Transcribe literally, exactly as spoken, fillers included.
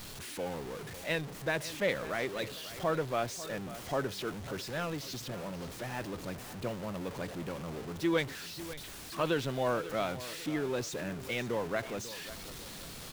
forward. And that's fair, right? Like, part of us and part of certain personalities just don't want to look bad, look like, don't want to look like we don't know what we're doing. Others are more uh, fearless and, and or reckless.